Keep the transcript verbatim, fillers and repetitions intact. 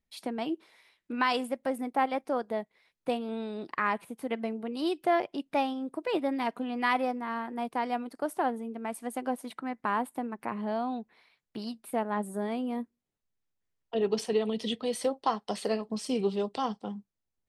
também, mas depois na Itália toda tem a arquitetura bem bonita e tem comida, né? A culinária na, na Itália é muito gostosa, ainda mais se você gosta de comer pasta, macarrão, pizza, lasanha. Olha, eu gostaria muito de conhecer o Papa. Será que eu consigo ver o Papa?